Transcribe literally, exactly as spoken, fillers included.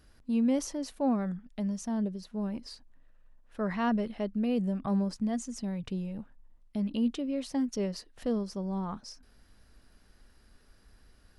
You miss his form and the sound of his voice, for habit had made them almost necessary to you, and each of your senses feels the loss.